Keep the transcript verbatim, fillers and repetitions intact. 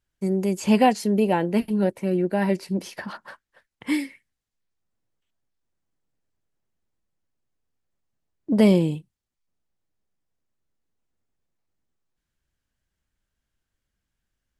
근데 제가 준비가 안 된 것 같아요. 육아할 준비가. 네.